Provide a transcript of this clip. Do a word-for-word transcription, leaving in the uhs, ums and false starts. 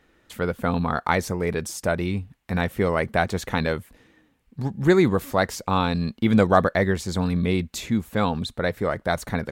for the film are isolated study. And I feel like that just kind of r- really reflects on, even though Robert Eggers has only made two films, but I feel like that's kind of the